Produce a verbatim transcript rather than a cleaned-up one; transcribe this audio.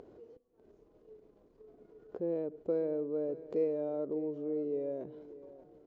кпвт оружие